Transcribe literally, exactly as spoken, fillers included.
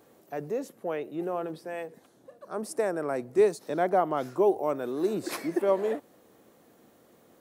At this point, you know what I'm saying? I'm standing like this, and I got my goat on a leash. You feel me?